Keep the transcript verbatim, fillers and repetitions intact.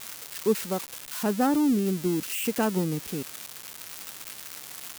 اس وقت ہزاروں میل دور شکاگو میں تھے۔